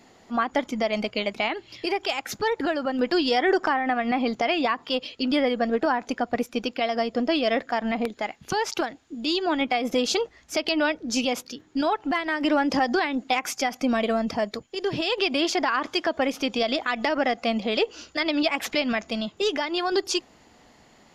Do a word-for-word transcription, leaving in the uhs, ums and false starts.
ಮಾತಾಡ್ತಿದ್ದಾರೆ ಅಂತ ಕೇಳಿದ್ರೆ ಇದಕ್ಕೆ ಎಕ್ಸ್ಪರ್ಟ್ಗಳು ಬಂದ್ಬಿಟ್ಟು ಎರಡು ಕಾರಣವನ್ನ ಹೇಳ್ತಾರೆ ಯಾಕೆ ಇಂಡಿಯಾದಲ್ಲಿ ಬಂದ್ಬಿಟ್ಟು ಆರ್ಥಿಕ ಪರಿಸ್ಥಿತಿ ಕೆಳಗಾಯಿತು ಅಂತ ಎರಡು ಕಾರಣ ಹೇಳ್ತಾರೆ. First one demonetisation, second one G S T. Note ban ಆಗಿರುವಂತಹದ್ದು and tax ಜಾಸ್ತಿ ಮಾಡಿರುವಂತಹದ್ದು. ಇದು ಹೇಗೆ ದೇಶದ ಆರ್ಥಿಕ ಪರಿಸ್ಥಿತಿಯಲ್ಲಿ ಅಡ್ಡ ಬರುತ್ತೆ ಅಂತ ಹೇಳಿ ನಾನು ನಿಮಗೆ ಎಕ್ಸ್ಪ್ಲೇನ್ ಮಾಡ್ತೀನಿ. ಈಗ ನೀವೊಂದು ಚಿಕ್ಕ